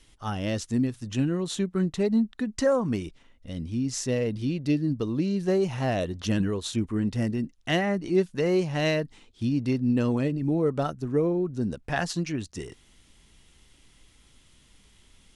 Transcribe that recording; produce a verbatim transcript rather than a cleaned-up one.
I asked him if the general superintendent could tell me, and he said he didn't believe they had a general superintendent, and if they had, he didn't know any more about the road than the passengers did.